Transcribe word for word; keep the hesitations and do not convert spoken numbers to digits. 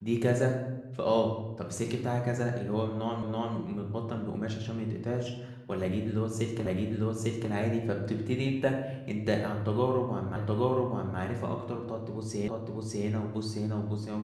دي كذا، فاه طب السلك بتاعها كذا، اللي هو من نوع من نوع متبطن بقماش عشان ما يتقطعش، ولا اجيب اللي هو السلك ولا اجيب اللي هو السلك العادي. فبتبتدي انت انت عن تجارب وعن عن تجارب وعن معرفه اكتر، وتقعد تبص هنا تقعد تبص هنا وتبص هنا وتبص هنا